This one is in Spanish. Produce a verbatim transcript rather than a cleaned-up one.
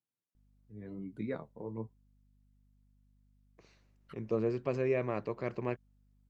El diablo. Entonces, para ese día me va a tocar tomar.